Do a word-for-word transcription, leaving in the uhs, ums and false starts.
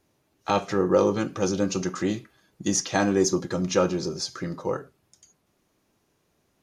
After a relevant presidential decree, these candidates will become judges of the Supreme Court.